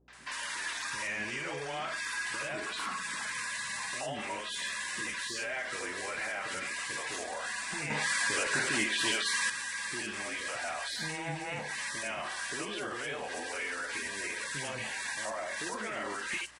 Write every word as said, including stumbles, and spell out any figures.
And you know what? That's almost exactly what happened before. Electricity just didn't leave the house. Mm-hmm. Now, those are available later if you need it. Mm-hmm. All right, we're going to repeat